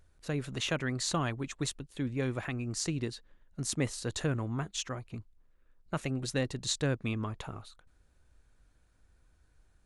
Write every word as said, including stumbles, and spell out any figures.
save for the shuddering sigh which whispered through the overhanging cedars and Smith's eternal match-striking. Nothing was there to disturb me in my task.